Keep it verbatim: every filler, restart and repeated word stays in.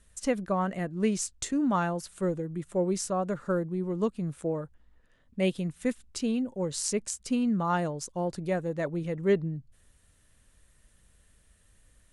must have gone at least two miles further before we saw the herd we were looking for, making fifteen or sixteen miles altogether that we had ridden.